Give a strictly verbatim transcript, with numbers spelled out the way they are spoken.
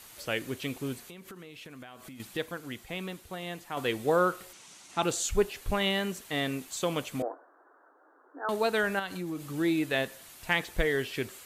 site, which includes information about these different repayment plans, how they work, how to switch plans, and so much more. Now, whether or not you agree that taxpayers should